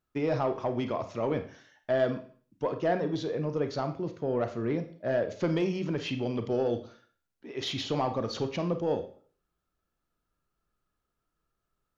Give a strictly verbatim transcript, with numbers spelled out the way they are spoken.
idea how, how we got a throw in. Um, but again, it was another example of poor refereeing. Uh, for me, even if she won the ball, if she somehow got a touch on the ball,